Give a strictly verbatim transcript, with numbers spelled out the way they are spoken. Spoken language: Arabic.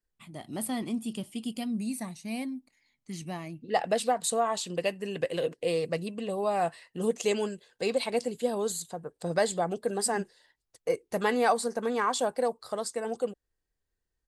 واحدة مثلا انت يكفيكي كام بيس عشان تشبعي؟ لا بشبع بسرعه، عشان بجد اللي ب... اللي- آه، بجيب اللي هو الهوت ليمون، بجيب الحاجات اللي فيها رز، فب... فبشبع ممكن مثلا مم. تمانية، اوصل تمانية عشرة كده وخلاص كده ممكن.